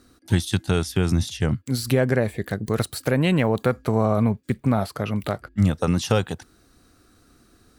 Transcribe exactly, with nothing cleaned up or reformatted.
То есть это связано с чем? С географией, как бы, распространение вот этого, ну, пятна, скажем так. Нет, а на человека это...